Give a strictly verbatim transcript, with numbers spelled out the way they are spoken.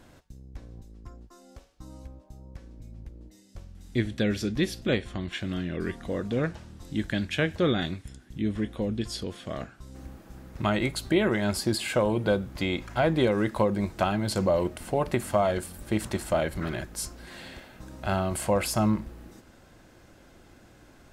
If there's a display function on your recorder, you can check the length you've recorded so far. My experiences show that the ideal recording time is about forty-five to fifty-five minutes. Um, for some